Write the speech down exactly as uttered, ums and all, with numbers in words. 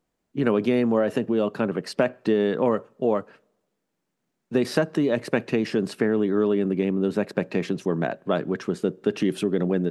you know, a game where I think we all kind of expected, or or they set the expectations fairly early in the game, and those expectations were met, right? Which was that the Chiefs were going to win